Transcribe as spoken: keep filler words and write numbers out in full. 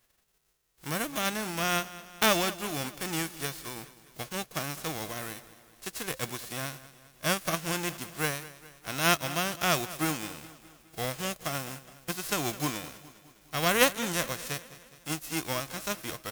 Mmarima ne mmaa a wɔaduru wɔn mpanimfie so wɔ ho kwan sɛ wɔware, kyekyere abusua, ɛmfa ho ne diberɛ anaa ɔman a wɔfiri mu. Wɔn ho kwan nso sɛ wɔbu no. Awareɛ nyɛ ɔhyɛ, nti wɔn ankasa fi ɔpɛ